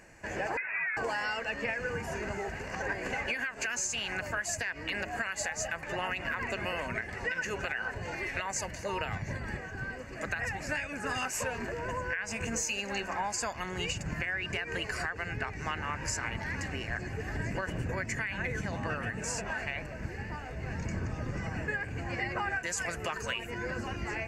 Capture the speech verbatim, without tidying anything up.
Loud. I can't really see the whole thing. You have just seen the first step in the process of blowing up the moon and Jupiter and also Pluto. But that's that was awesome. As you can see, we've also unleashed very deadly carbon monoxide into the air. We're we're trying to kill birds. Okay. This was Buckley.